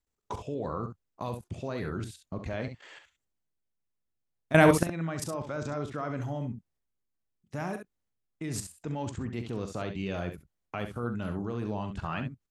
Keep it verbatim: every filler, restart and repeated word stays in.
core of players, okay? And I was thinking to myself as I was driving home, that is the most ridiculous idea I've I've heard in a really long time.